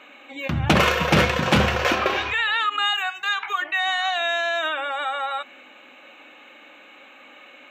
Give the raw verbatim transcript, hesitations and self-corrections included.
மறந்து போட்ட